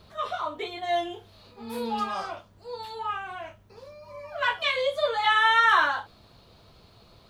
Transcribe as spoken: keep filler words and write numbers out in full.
หอมทีนึงรักแกที่สุดเลยอ่ะ